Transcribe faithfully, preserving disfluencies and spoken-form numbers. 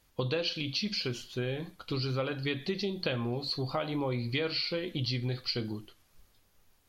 Odeszli ci wszyscy, którzy zaledwie tydzień temu słuchali moich wierszy i dziwnych przygód.